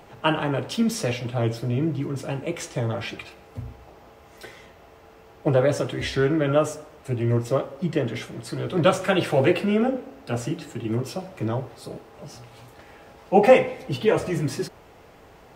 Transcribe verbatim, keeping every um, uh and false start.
an einer Teams-Session teilzunehmen, die uns ein Externer schickt. Und da wäre es natürlich schön, wenn das für die Nutzer identisch funktioniert. Und das kann ich vorwegnehmen. Das sieht für die Nutzer genau so aus. Okay, ich gehe aus diesem System.